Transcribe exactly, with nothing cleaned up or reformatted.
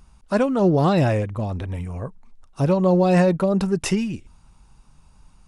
I don't know why I had gone to New York. I don't know why I had gone to the T.